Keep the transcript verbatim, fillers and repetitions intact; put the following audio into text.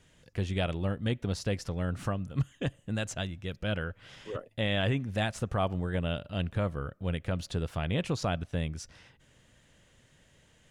because you got to learn, make the mistakes to learn from them. And that's how you get better. Right. And I think that's the problem we're going to uncover when it comes to the financial side of things.